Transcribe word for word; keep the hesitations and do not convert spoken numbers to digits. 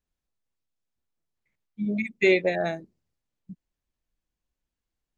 Literal.